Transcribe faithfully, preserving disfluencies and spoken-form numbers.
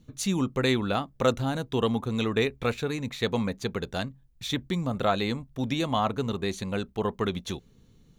കൊച്ചി ഉൾപ്പെടെയുള്ള പ്രധാന തുറമുഖങ്ങളുടെ ട്രഷറി നിക്ഷേപം മെച്ചപ്പെടുത്താൻ ഷിപ്പിംഗ് മന്ത്രാലയം പുതിയ മാർഗനിർദേശങ്ങൾ പുറപ്പെടുവിച്ചു